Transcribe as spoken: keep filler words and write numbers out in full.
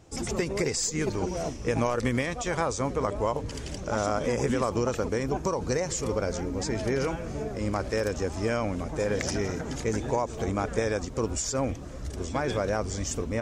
que tem crescido enormemente, razão pela qual uh, é reveladora também do progresso do Brasil. Vocês vejam, em matéria de avião, em matéria de helicóptero, em matéria de produção dos mais variados instrumentos,